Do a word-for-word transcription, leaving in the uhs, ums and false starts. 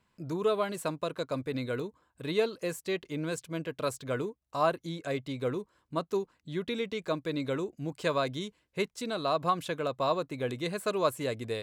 ದೂರವಾಣಿ ಸಂಪರ್ಕ ಕಂಪನಿಗಳು, ರಿಯಲ್ ಎಸ್ಟೇಟ್ ಇನ್ವೆಸ್ಟ್ಮೆಂಟ್ ಟ್ರಸ್ಟ್ಗಳು ಆರ್ಇಐಟಿಗಳು ಮತ್ತು ಯುಟಿಲಿಟಿ ಕಂಪನಿಗಳು ಮುಖ್ಯವಾಗಿ ಹೆಚ್ಚಿನ ಲಾಭಾಂಶಗಳ ಪಾವತಿಗಳಿಗೆ ಹೆಸರುವಾಸಿಯಾಗಿದೆ.